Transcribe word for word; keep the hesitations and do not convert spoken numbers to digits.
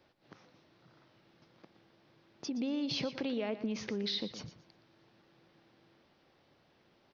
Тебе еще приятней слышать.